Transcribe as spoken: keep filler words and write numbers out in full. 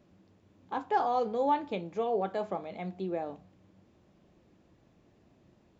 after all no one can draw water from an empty well